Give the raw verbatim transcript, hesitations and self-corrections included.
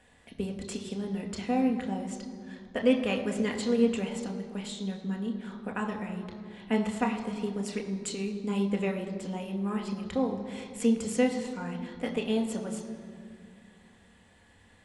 to be a particular note to her enclosed, but Lydgate was naturally addressed on the question of money or other aid, and the fact that he was written to, nay, the very delay in writing at all, seemed to certify that the answer was